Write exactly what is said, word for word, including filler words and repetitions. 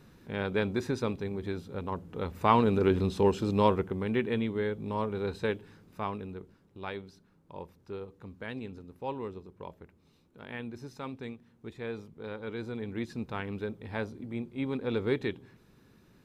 uh, then this is something which is uh, not uh, found in the original sources, nor recommended anywhere, nor, as I said, found in the lives of the companions and the followers of the Prophet. Uh, and this is something which has uh, arisen in recent times and has been even elevated